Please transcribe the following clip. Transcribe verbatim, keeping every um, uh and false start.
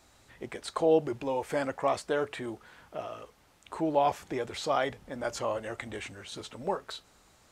It gets cold, we blow a fan across there to uh, cool off the other side, and that's how an air conditioner system works.